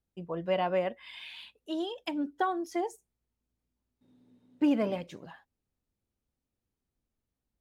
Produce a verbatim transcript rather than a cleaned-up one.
y volver a ver. Y entonces, pídele ayuda.